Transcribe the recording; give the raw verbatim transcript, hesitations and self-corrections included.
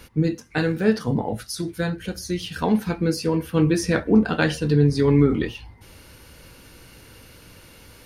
Mit einem Weltraumaufzug werden plötzlich Raumfahrtmissionen von bisher unerreichter Dimension möglich.